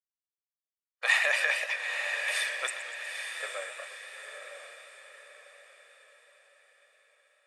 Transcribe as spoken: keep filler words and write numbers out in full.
Epa, epa.